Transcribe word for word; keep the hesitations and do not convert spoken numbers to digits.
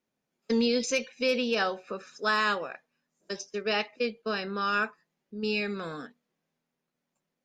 The music video for "Flower" was directed by Mark Miremont.